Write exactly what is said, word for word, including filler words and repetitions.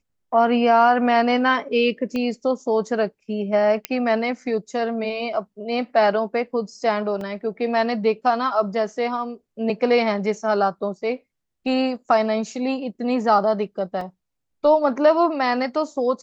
और यार मैंने ना एक चीज तो सोच रखी है कि मैंने फ्यूचर में अपने पैरों पे खुद स्टैंड होना है, क्योंकि मैंने देखा ना अब जैसे हम निकले हैं जिस हालातों से कि फाइनेंशियली इतनी ज्यादा दिक्कत है। तो मतलब मैंने तो सोच